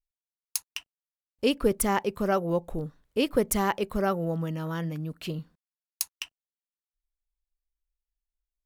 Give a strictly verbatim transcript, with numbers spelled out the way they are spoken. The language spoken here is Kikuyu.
Equator ĩkoragwo kũ? Equator ĩkoragwo mwena wa Nanyuki.